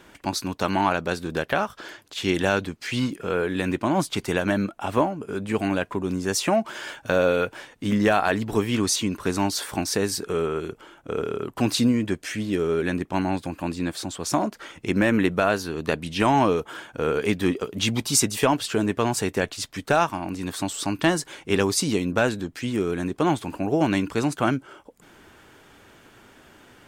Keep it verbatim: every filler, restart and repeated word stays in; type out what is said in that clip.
Je pense notamment à la base de Dakar, qui est là depuis euh, l'indépendance, qui était là même avant, euh, durant la colonisation. Euh, il y a à Libreville aussi une présence française euh, euh, continue depuis euh, l'indépendance, donc en dix-neuf cent soixante, et même les bases d'Abidjan euh, euh, et de Djibouti, c'est différent parce que l'indépendance a été acquise plus tard, en dix-neuf cent soixante-quinze, et là aussi il y a une base depuis euh, l'indépendance. Donc en gros, on a une présence quand même